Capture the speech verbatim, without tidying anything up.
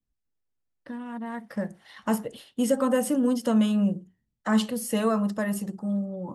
Caraca. As pe- Isso acontece muito também. Acho que o seu é muito parecido com